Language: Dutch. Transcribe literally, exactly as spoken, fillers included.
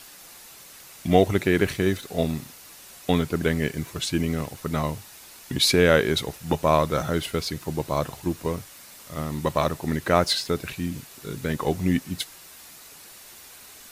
mogelijkheden geeft om onder te brengen in voorzieningen. Of het nou musea is of bepaalde huisvesting voor bepaalde groepen. Um, bepaalde communicatiestrategie. Daar ben ik ook nu iets